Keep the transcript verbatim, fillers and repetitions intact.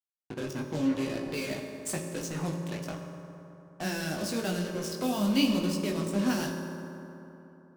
recension, det, det sätter sig hårt liksom. Uh, och så gjorde han en liten spaning och då skrev han så här.